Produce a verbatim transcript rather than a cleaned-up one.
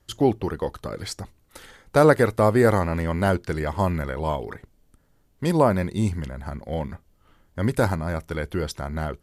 kulttuurikoktailista. Tällä kertaa vieraanani on näyttelijä Hannele Lauri. Millainen ihminen hän on ja mitä hän ajattelee työstään näyttelijänä?